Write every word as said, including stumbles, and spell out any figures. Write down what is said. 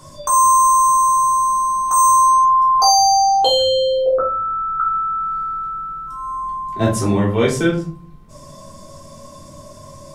Add some more voices.